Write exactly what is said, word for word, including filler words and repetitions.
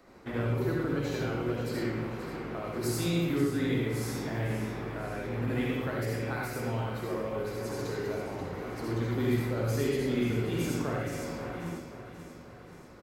And with your permission, I would like to uh, receive your greetings and uh, in the name of Christ and pass them on to our brothers and sisters at home. So would you please uh, say to me the peace of Christ.